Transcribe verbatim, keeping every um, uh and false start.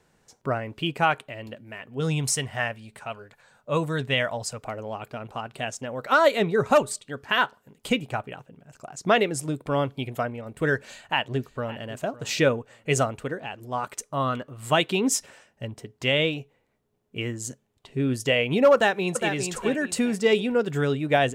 Brian Peacock and Matt Williamson have you covered over there, also part of the Locked On Podcast Network. I am your host, your pal, and the kid you copied off in math class. My name is Luke Braun. You can find me on Twitter at Luke Braun N F L. The show is on Twitter at Locked On Vikings. And today is Tuesday. And you know what that means. What that it means. is Twitter Tuesday. You know the drill. You guys